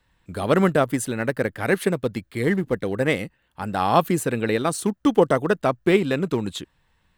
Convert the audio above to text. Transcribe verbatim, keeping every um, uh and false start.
Government ஆஃபீஸ்ல நடக்கற கரப்ஷன பத்தி கேள்விப்பட்ட உடனே அந்த ஆஃபீசருங்கள எல்லாம் சுட்டு போட்டா கூட தப்பே இல்லன்னு தோணுச்சு.